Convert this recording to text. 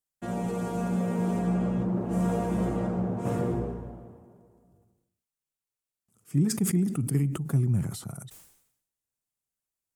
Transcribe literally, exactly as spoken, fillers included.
Φίλες και φίλοι του Τρίτου, καλημέρα σας.